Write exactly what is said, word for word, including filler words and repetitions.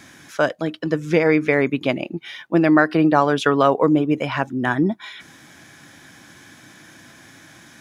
foot, like in the very, very beginning when their marketing dollars are low, or maybe they have none.